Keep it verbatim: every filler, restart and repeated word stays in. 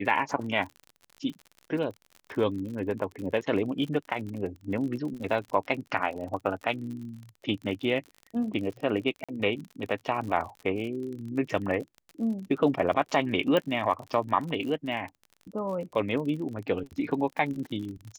giã xong nha, chị tức là thường những người dân tộc thì người ta sẽ lấy một ít nước canh, rồi nếu ví dụ người ta có canh cải này hoặc là canh thịt này kia ấy, Ừm. thì người ta sẽ lấy cái canh đấy người ta chan vào cái nước chấm đấy, Ừm. chứ không phải là vắt chanh để ướt nha, hoặc là cho mắm để ướt nha. Rồi. Còn nếu ví dụ mà kiểu chị không có canh thì